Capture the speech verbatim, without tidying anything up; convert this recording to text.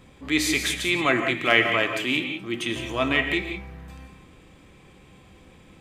be sixty multiplied by three, which is one hundred eighty.